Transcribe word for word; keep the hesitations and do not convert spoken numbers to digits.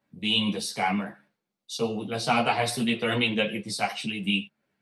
being the scammer. So Lazada has to determine that it is actually the